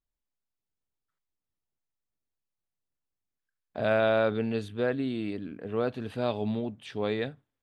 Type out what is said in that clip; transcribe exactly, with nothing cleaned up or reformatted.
آه بالنسبة لي ال- الروايات اللي فيها غموض شوية،